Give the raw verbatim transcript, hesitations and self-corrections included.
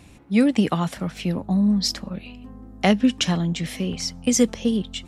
You're the author of your own story. Every challenge you face is a page